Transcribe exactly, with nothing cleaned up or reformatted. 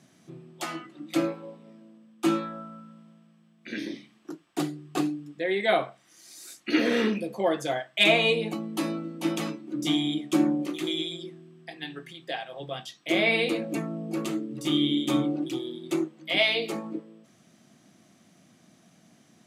There you go. The chords are A, D, E, and then repeat that a whole bunch. A, D, E, A.